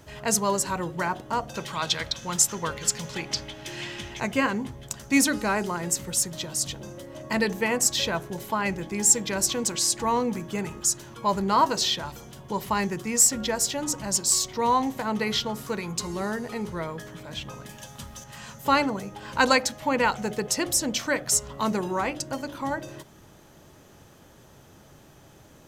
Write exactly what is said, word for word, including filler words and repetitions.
as well as how to wrap up the project once the work is complete. Again, these are guidelines for suggestion. An advanced chef will find that these suggestions are strong beginnings, while the novice chef will find that these suggestions as a strong foundational footing to learn and grow professionally. Finally, I'd like to point out that the tips and tricks on the right of the card